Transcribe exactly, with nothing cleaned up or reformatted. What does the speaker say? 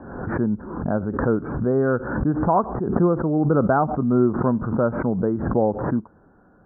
as a coach there. Just talk to, to us a little bit about the move from professional baseball to